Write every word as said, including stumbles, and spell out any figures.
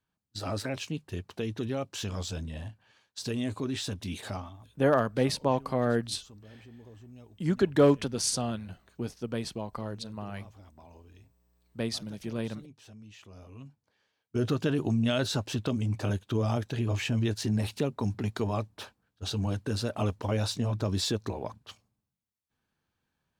Zázračný typ, který to dělá přirozeně, stejně jako když se dýchá. There are baseball cards. You could go to the sun with the baseball cards in my basement if you laid them. Byl to tedy umělec a přitom intelektuál, který ovšem věci nechtěl komplikovat, zase moje teze, ale projasně ho to vysvětlovat.